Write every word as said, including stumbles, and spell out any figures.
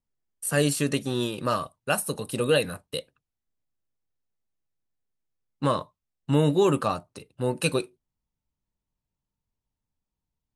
最終的に、まあ、ラストごキロぐらいになって、まあ、もうゴールかって、もう結構、